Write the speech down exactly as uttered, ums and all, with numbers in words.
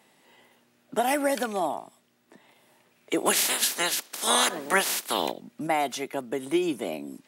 But I read them all. It was just this Claude Bristol magic of believing